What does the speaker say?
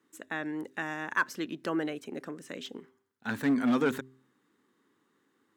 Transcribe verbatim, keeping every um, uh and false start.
um, uh, absolutely dominating the conversation. I think another thing